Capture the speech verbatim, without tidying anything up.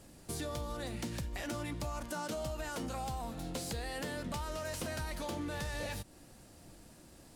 E non importa dove andrò, se nel ballo resterai con me.